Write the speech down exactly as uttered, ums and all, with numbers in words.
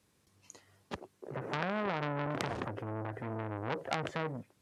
The fire alarm went off again, but when we looked outside